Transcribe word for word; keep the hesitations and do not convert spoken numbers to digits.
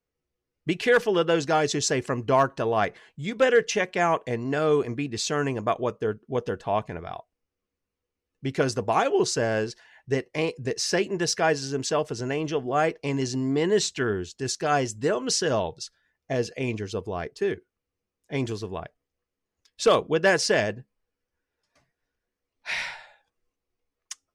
Be careful of those guys who say from dark to light. You better check out and know and be discerning about what they're what they're talking about. Because the Bible says that, that Satan disguises himself as an angel of light, and his ministers disguise themselves as angels of light too. Angels of light. So with that said,